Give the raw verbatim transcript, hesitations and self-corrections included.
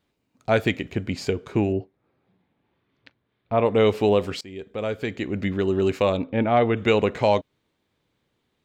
I think it could be so cool. I don't know if we'll ever see it, but I think it would be really, really fun. And I would build a cog